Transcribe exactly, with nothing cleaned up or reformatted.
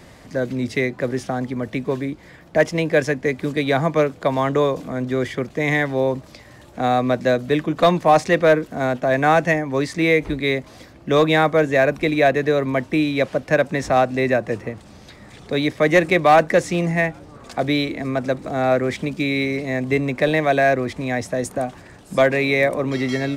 मतलब नीचे कब्रिस्तान की मट्टी को भी टच नहीं कर सकते, क्योंकि यहाँ पर कमांडो जो शुरते हैं वो आ, मतलब बिल्कुल कम फासले पर तैनात हैं। वो इसलिए क्योंकि लोग यहाँ पर ज़ियारत के लिए आते थे और मट्टी या पत्थर अपने साथ ले जाते थे। तो ये फजर के बाद का सीन है। अभी मतलब रोशनी की दिन निकलने वाला है, रोशनी आहिस्ता आहिस्ता बढ़ रही है और मुझे जनरल